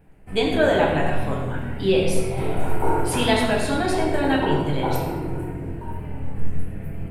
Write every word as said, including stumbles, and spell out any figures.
dentro de la plataforma, y es, si las personas entran a Pinterest